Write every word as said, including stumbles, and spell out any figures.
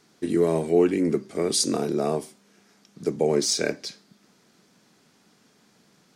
"You are holding the person I love," the boy said.